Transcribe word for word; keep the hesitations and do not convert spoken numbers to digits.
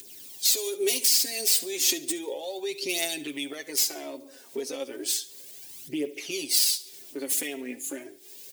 So it makes sense we should do all we can to be reconciled with others, be at peace with our family and friends.